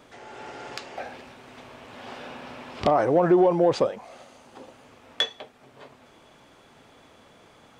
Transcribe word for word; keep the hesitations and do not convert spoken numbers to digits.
All right, I want to do one more thing.